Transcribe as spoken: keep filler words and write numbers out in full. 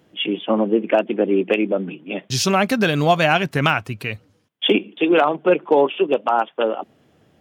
ci sono dedicati per i, per i bambini. Eh. Ci sono anche delle nuove aree tematiche. Sì, seguirà un percorso che basta